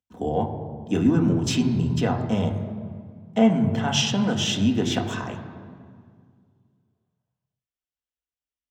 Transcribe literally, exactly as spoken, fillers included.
婆有一位母亲名叫 Anne，Anne 她生了十一个小孩。